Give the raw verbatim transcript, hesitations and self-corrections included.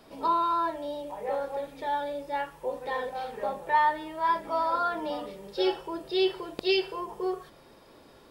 Oni potrčali, zachutali, popraví vagóny, tichu, tichu, tichu, chu.